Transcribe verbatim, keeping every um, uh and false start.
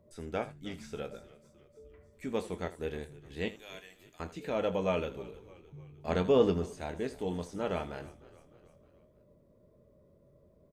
sında ilk sırada. Küba sokakları rengarenk antika arabalarla dolu. Araba alımı serbest olmasına rağmen